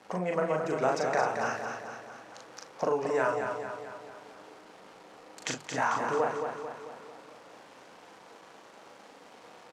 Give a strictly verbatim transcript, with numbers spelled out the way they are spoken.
พรุ่งนี้มันวันหยุดราชการนะรู้หรือยังจุดยาวด้วย